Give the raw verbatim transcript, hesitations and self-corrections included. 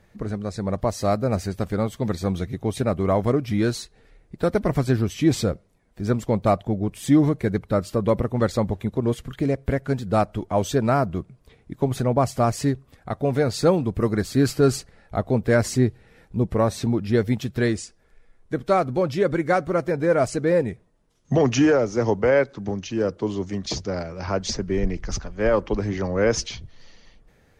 Por exemplo, na semana passada, na sexta-feira, nós conversamos aqui com o senador Álvaro Dias. Então, até para fazer justiça, fizemos contato com o Guto Silva, que é deputado estadual, para conversar um pouquinho conosco, porque ele é pré-candidato ao Senado. E como se não bastasse, a convenção do Progressistas acontece no próximo dia vinte e três. Deputado, bom dia, obrigado por atender a C B N. Bom dia, Zé Roberto, bom dia a todos os ouvintes da, da Rádio C B N Cascavel, toda a região oeste.